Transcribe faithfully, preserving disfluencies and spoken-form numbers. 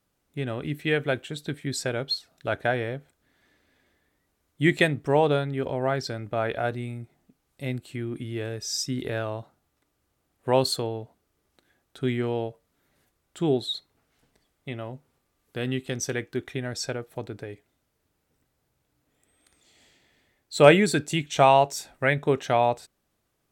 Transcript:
you know, if you have like just a few setups like I have, you can broaden your horizon by adding N Q, E S, C L, Russell to your tools, you know, then you can select the cleaner setup for the day. So I use a tick chart, Renko chart.